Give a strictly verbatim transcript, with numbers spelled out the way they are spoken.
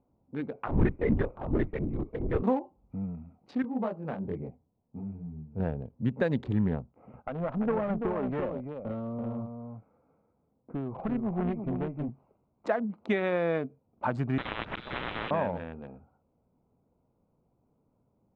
그러니까 아무리 땡겨, 아무리 땡기고 땡겨도 음. 칠구바지는 안 되게. 음. 네네. 밑단이 길면. 아니면 한동안은 또 이게, 이게 어, 그 허리 부분이 그 굉장히 좀 짧게 바지들이. 네네네.